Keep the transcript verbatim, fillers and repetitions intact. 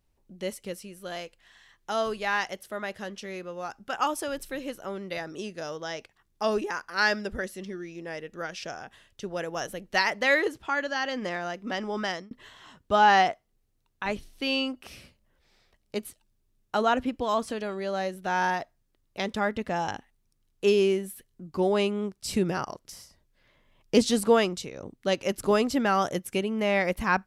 this because he's like, oh yeah, it's for my country, blah blah, but also it's for his own damn ego. Like, oh yeah, I'm the person who reunited Russia to what it was. Like that, there is part of that in there. Like men will mend, but I think it's a lot of people also don't realize that Antarctica is going to melt. It's just going to. Like, it's going to melt. It's getting there. It's hap-